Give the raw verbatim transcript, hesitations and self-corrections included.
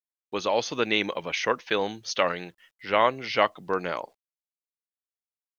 was also the name of a short film starring Jean-Jacques Burnel.